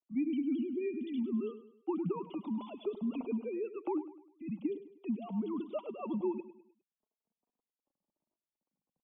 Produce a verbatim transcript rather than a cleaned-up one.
ഒരു ഡോക്ടർക്കും ആശ്വാസം നൽകാൻ കഴിയാത്തപ്പോൾ എനിക്ക് എന്റെ അമ്മയോട് സഹതാപം തോന്നി.